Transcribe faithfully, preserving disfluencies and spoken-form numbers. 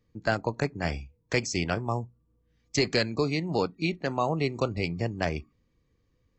Ta có cách này. Cách gì nói mau? Chỉ cần cô hiến một ít máu lên con hình nhân này